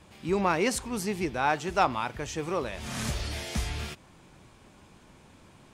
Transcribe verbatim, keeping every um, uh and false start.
e uma exclusividade da marca Chevrolet.